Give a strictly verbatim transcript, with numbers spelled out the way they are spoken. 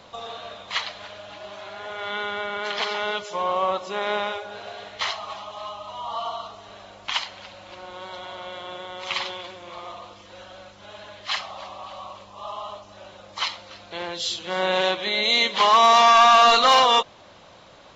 Father, عشق بی بالا